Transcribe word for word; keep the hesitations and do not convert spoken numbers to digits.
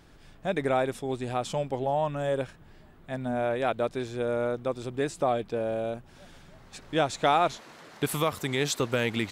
He, de grijdevoels die gaan sompig loon nodig. En uh, ja, dat is, uh, dat is op dit tijd uh, ja, schaars. De verwachting is dat bij een